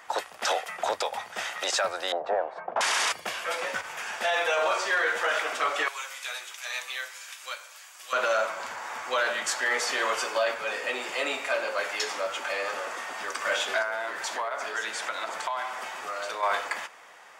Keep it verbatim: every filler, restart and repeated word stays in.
コットことリチャード・ディーン・ジェームス。And uh, what's your impression of Tokyo? What have you done in Japan here? What what uh what have you experienced here? What's it like? What, any any kind of ideas about Japan or your impressions? Um, your well, I haven't really spent enough time right. to like